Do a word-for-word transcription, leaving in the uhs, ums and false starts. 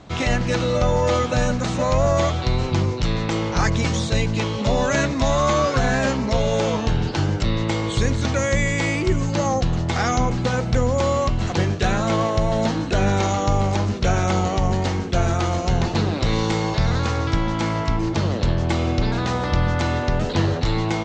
Can't get lower than the floor. I keep sinking more and more and more. Since the day you walked out that door, I've been down, down, down, down.